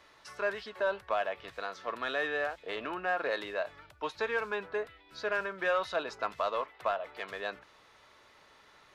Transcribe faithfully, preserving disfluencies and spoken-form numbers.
muestra digital para que transforme la idea en una realidad. Posteriormente serán enviados al estampador para que mediante